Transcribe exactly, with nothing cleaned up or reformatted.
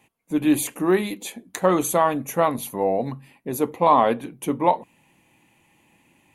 The discrete cosine transform is applied to block.